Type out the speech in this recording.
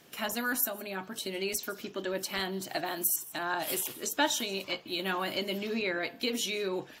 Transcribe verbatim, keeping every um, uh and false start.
because there are so many opportunities for people to attend events, uh, especially, you know, in the new year, it gives you